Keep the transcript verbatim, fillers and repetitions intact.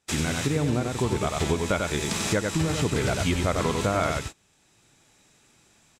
Crea un arco de bajo voltaje que actúa sobre la pieza rota.